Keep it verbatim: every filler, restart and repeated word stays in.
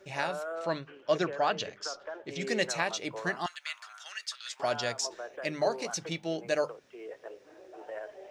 have from other projects. If you can attach a print-on-demand component to those projects and market to people that are